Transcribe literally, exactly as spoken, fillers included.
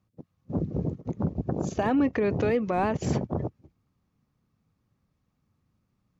самый крутой бас